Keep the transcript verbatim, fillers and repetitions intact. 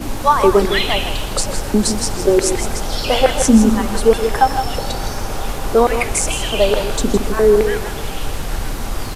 Why? Or when we had toxins, those things, they had sometimes what we come up with. Though I could see how they ought to be very